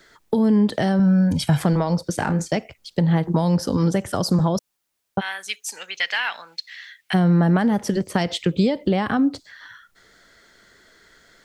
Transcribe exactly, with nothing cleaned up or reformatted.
Und ähm, ich war von morgens bis abends weg. Ich bin halt morgens um sechs aus dem Haus, war siebzehn Uhr wieder da. Und ähm, mein Mann hat zu der Zeit studiert, Lehramt.